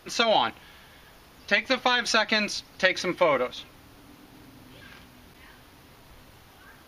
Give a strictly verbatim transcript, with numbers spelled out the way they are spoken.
and so on. Take the five seconds, take some photos.